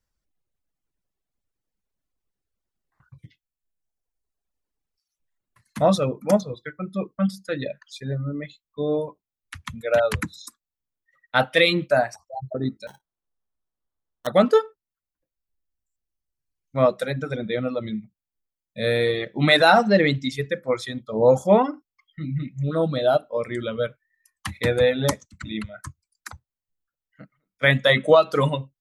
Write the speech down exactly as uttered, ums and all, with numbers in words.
Vamos a, vamos a buscar cuánto, cuánto está ya. Ciudad de México, grados. A treinta está ahorita. ¿A cuánto? Bueno, treinta, treinta y uno es lo mismo. Eh, humedad del veintisiete por ciento. Ojo, una humedad horrible. A ver, G D L, clima. treinta y cuatro.